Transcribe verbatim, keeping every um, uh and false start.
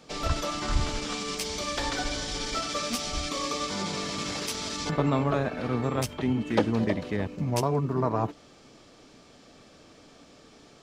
അപ്പം നമ്മുടെ river rafting ചെയ്തുകൊണ്ടിരിക്കുക മുള കൊണ്ടുള്ള റാഫ്റ്റ്